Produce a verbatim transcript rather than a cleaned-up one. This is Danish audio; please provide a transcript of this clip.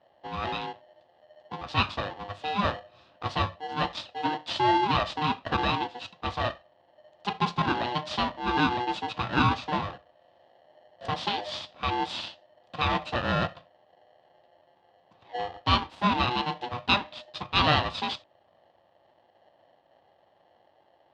Altså, så nummer fire. Altså, lidt tidligere snart kan det være lidt, altså, det bestemmer man lidt selv, med det, man ligesom skal øves for. Præcis, hans karakter er. Den føler jeg lidt, det var dømt til aller aller sidst.